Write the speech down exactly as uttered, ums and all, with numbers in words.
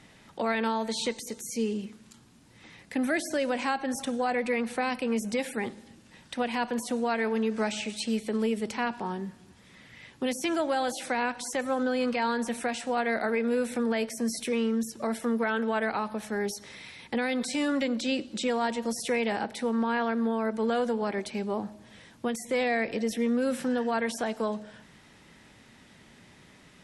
or in all the ships at sea. Conversely, what happens to water during fracking is different to what happens to water when you brush your teeth and leave the tap on. When a single well is fracked, several million gallons of fresh water are removed from lakes and streams or from groundwater aquifers and are entombed in deep geological strata up to a mile or more below the water table. Once there, it is removed from the water cycle